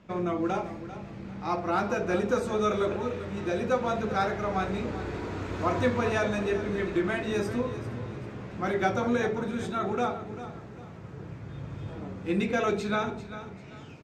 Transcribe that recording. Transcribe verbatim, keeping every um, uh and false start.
ఉన్నా కూడా ఆ ప్రాంత దళిత సోదరులకు ఈ దళిత బంధు కార్యక్రమాన్ని వర్తింపజేయాలని చెప్పి మేము డిమాండ్ చేస్తూ మరి గతంలో ఎప్పుడు చూసినా కూడా ఎన్నికలు వచ్చినా